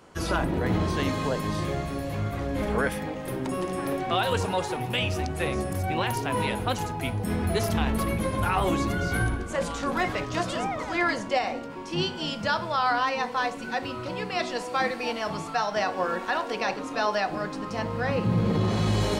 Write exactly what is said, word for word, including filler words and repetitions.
Side, right in the same place. Terrific. Oh, that was the most amazing thing. I mean, last time we had hundreds of people. This time it's gonna be thousands. It says terrific, just as clear as day. T E R R I F I C. I mean, can you imagine a spider being able to spell that word? I don't think I could spell that word to the tenth grade.